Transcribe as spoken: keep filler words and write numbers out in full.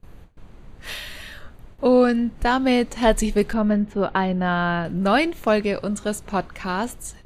Und damit herzlich willkommen zu einer neuen Folge unseres Podcasts